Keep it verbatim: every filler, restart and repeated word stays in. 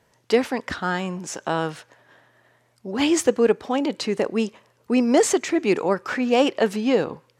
different kinds of ways the Buddha pointed to that we, we misattribute or create a view